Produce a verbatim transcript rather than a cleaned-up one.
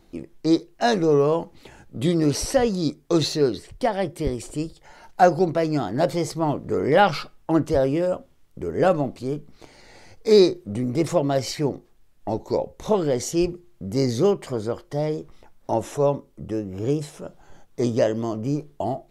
et indolore d'une saillie osseuse caractéristique accompagnant un affaissement de l'arche antérieure de l'avant-pied et d'une déformation encore progressive des autres orteils en forme de griffe, également dit en